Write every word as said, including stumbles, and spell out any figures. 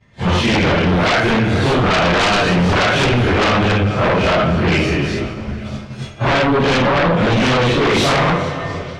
Have a good day, bro. Enjoy your summer.